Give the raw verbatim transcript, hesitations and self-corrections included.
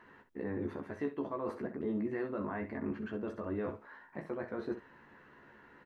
آه، ف- فسيبته خلاص، لكن الانجليزي هيفضل معاك يعني، مش مش هتقدر تغيره. عايز لك يا استاذ